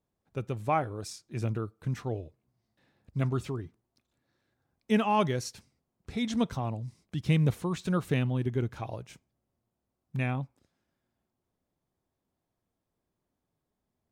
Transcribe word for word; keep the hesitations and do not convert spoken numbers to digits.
that the virus is under control. Number three. In August, Paige McConnell became the first in her family to go to college. Now,